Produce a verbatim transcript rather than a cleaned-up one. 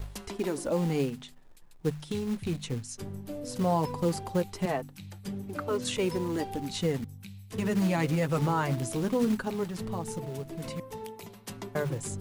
Tito's own age, with keen features, small close-clipped head, and close-shaven lip and chin, given the idea of a mind as little encumbered as possible with material service.